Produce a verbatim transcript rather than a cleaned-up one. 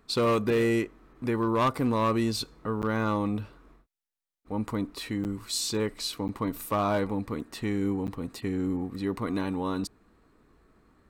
So they they were rocking lobbies around one point two six, one point five, one point two, one point two, zero point nine one.